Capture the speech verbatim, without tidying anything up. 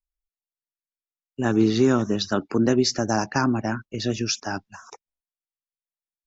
La visió des del punt de vista de la càmera és ajustable.